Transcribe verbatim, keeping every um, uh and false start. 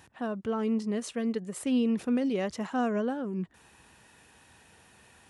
Her blindness rendered the scene familiar to her alone.